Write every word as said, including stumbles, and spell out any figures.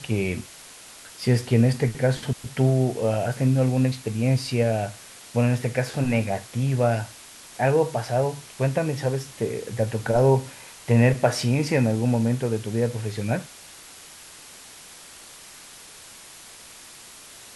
que si es que en este caso tú ah, has tenido alguna experiencia, bueno, en este caso negativa, algo pasado, cuéntame, ¿sabes? ¿Te, te ha tocado tener paciencia en algún momento de tu vida profesional?